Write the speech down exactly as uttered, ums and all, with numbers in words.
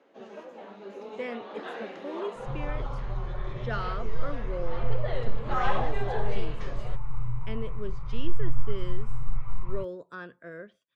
then it's the Holy Spirit's job or role to point us to Jesus. And it was Jesus's role on earth